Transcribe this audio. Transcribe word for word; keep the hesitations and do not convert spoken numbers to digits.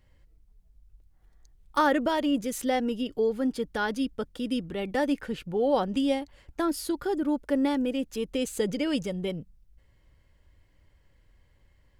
हर बारी जिसलै मिगी ओवन च ताजी पक्की दी ब्रैड्डा दी खशबोऽ औंदी ऐ तां सुखद रूप कन्नै मेरे चेते सजरे होई जंदे न।